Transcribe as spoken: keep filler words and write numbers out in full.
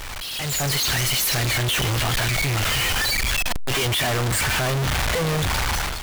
einundzwanzig, dreißig, zweiundzwanzig Uhr war dann Hunger. Die Entscheidung ist gefallen.